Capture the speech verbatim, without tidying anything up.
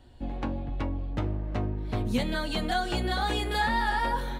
You know, you know, you know, you know.